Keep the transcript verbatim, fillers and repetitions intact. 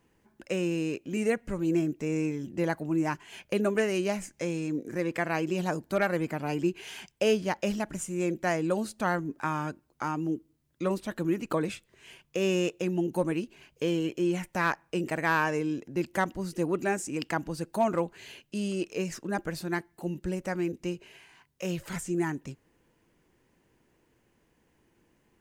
eh, líder prominente de, de la comunidad. El nombre de ella es eh, Rebecca Riley, es la doctora Rebecca Riley. Ella es la presidenta de Lone Star, uh, um, Lone Star Community College eh, en Montgomery. Eh, ella está encargada del, del campus de Woodlands y el campus de Conroe, y es una persona completamente eh, fascinante.